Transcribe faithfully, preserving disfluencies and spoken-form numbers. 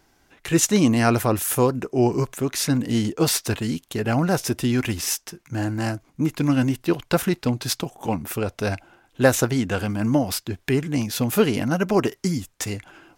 Kristin är i alla fall född och uppvuxen i Österrike där hon läste till jurist, men nittonhundranittioåtta flyttade hon till Stockholm för att läsa vidare med en masterutbildning som förenade både I T